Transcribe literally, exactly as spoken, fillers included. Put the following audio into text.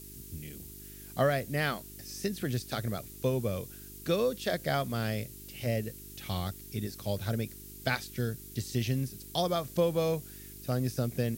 new. All right, now, since we're just talking about Fobo, go check out my TED Talk. It is called How to Make Faster Decisions. It's all about Fobo, telling you something